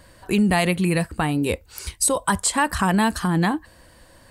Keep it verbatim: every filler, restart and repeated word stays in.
Indirectly रख पाएंगे. सो so, अच्छा खाना खाना